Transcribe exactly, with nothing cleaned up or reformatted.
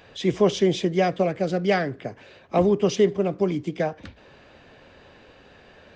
si fosse insediato alla Casa Bianca, ha avuto sempre una politica